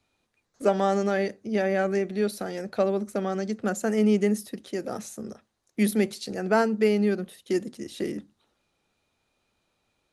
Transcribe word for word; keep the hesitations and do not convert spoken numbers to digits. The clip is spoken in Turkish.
Zamanını ay- iyi ayarlayabiliyorsan, yani kalabalık zamana gitmezsen, en iyi deniz Türkiye'de aslında. Yüzmek için. Yani ben beğeniyorum Türkiye'deki şeyi.